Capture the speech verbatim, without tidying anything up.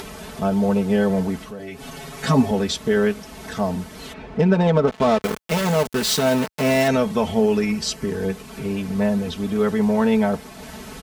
on Morning Air when we pray, "Come, Holy Spirit, come." In the name of the Father, and of the Son, and of the Holy Spirit. Amen. As we do every morning, our